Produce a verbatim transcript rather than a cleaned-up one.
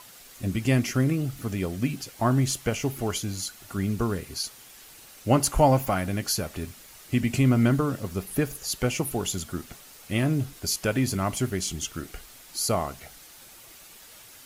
and began training for the elite Army Special Forces Green Berets. Once qualified and accepted, he became a member of the fifth Special Forces Group and the Studies and Observations Group, S O G.